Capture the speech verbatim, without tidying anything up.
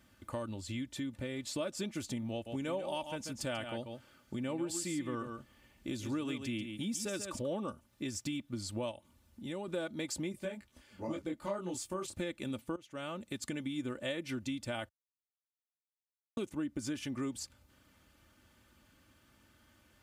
The Cardinals YouTube page. So that's interesting, Wolf. We know, we know offensive, offensive tackle. tackle. We know, we know receiver, receiver is, is really deep. deep. He, he says, says corner is deep as well. You know what that makes me think? What? With the Cardinals' first pick in the first round, it's going to be either edge or D-tackle. The three position groups